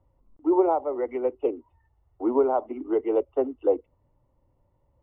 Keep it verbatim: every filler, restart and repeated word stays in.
we will have a regular tint. We will have the regular tint like